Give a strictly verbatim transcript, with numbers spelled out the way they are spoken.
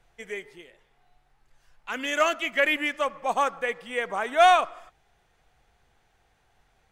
देखिए, अमीरों की गरीबी तो बहुत देखी है भाइयों।